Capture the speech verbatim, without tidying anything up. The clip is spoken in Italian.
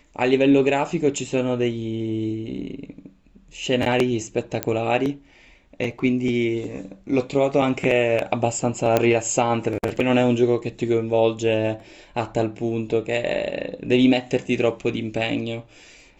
A livello grafico ci sono degli scenari spettacolari e quindi l'ho trovato anche abbastanza rilassante perché non è un gioco che ti coinvolge a tal punto che devi metterti troppo d'impegno.